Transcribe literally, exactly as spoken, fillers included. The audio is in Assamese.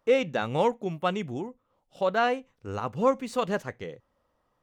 এই ডাঙৰ কোম্পানীবোৰ সদায় লাভৰ পিছতহে থাকে।